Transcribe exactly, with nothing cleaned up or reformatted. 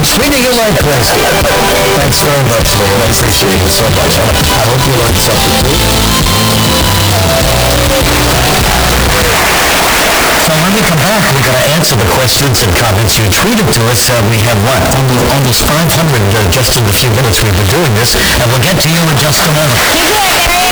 Sweet in your life, Clancy. Thanks very much, man. I appreciate it so much. I hope you learned something too. So when we come back, we're going to answer the questions and comments you tweeted to us. Uh, we have, what, almost five hundred uh, just in the few minutes we've been doing this, and we'll get to you in just a moment.